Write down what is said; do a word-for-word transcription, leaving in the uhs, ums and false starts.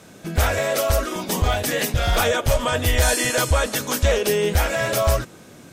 Kaya pomani alira panchi kuchere.